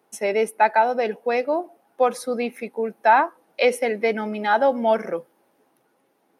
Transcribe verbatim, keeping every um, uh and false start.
destacado del juego por su dificultad es el denominado morro.